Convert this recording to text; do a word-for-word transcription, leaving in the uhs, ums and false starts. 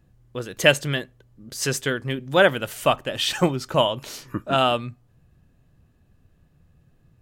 was it Testament, Sister, New, whatever the fuck that show was called. um,